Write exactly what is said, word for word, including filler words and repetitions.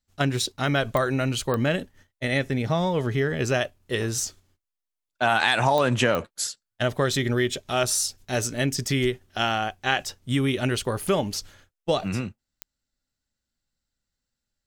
under, I'm at Barton underscore Minute, and Anthony Hall over here is at is uh, at Hall and Jokes. And of course, you can reach us as an entity uh, at U E underscore films. But mm-hmm.